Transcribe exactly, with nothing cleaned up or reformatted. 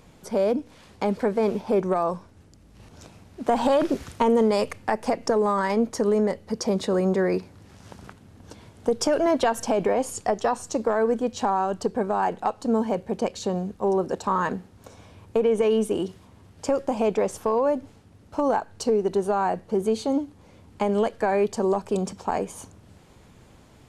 head and prevent head roll. The head and the neck are kept aligned to limit potential injury. The tilt and adjust headrest adjusts to grow with your child to provide optimal head protection all of the time. It is easy. Tilt the headrest forward, pull up to the desired position and let go to lock into place.